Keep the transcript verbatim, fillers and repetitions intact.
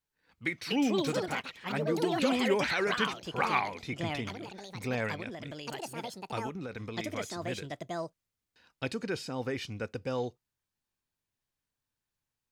Be true, be true to, to the pack, and, and you will do your, your heritage proud, proud, he continued, glaring at me. I wouldn't let him believe I'd submitted. I took it as salvation that the bell...